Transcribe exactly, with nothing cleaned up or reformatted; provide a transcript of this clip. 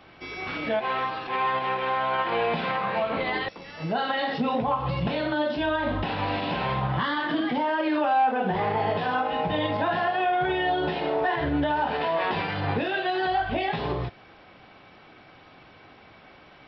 The man who walked in the joint, I could tell you were a man of distinction, a real defender. Good luck him.